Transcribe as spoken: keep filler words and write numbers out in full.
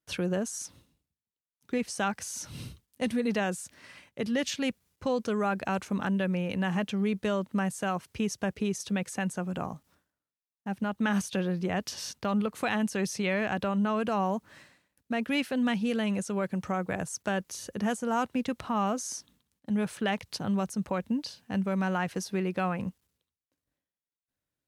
through this. Grief sucks. It really does. It literally pulled the rug out from under me, and I had to rebuild myself piece by piece to make sense of it all. I've not mastered it yet. Don't look for answers here. I don't know it all. My grief and my healing is a work in progress, but it has allowed me to pause and reflect on what's important and where my life is really going.